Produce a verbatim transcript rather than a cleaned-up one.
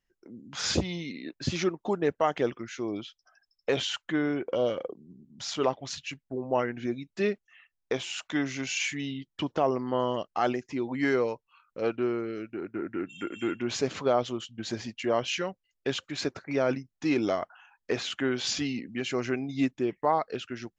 si, si je ne connais pas quelque chose, est-ce que euh, cela constitue pour moi une vérité? Est-ce que je suis totalement à l'intérieur euh, de, de, de, de, de, de ces phrases, de ces situations? Est-ce que cette réalité-là, est-ce que si, bien sûr, je n'y étais pas, est-ce que je